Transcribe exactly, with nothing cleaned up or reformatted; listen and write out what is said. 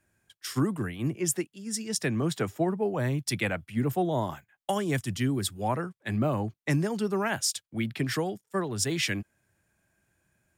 TruGreen is the easiest and most affordable way to get a beautiful lawn. All you have to do is water and mow, and they'll do the rest. Weed control, fertilization.